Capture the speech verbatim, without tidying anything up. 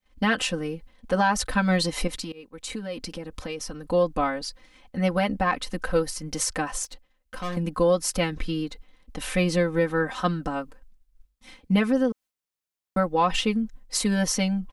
Naturally, the last comers of fifty-eight were too late to get a place on the gold bars, and they went back to the coast in disgust, calling the gold stampede the Fraser River humbug. Nevertheless, they were washing, sluicing,